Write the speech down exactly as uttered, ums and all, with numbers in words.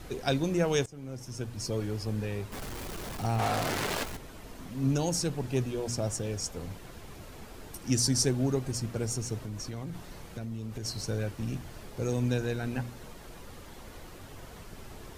algún día voy a hacer uno de estos episodios donde uh, no sé por qué Dios hace esto. Y estoy seguro que si prestas atención, también te sucede a ti. Pero donde de la nada...